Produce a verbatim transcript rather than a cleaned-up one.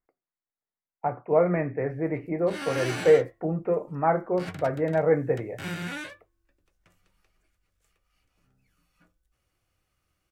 Actualmente es dirigido por el P. Marcos Ballena Rentería.